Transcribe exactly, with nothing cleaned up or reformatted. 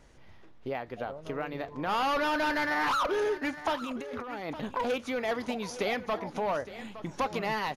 Yeah, good job. Keep running that. No, no, no, no, no, no! You fucking dick, Ryan! I hate you and everything you stand fucking for! You fucking ass!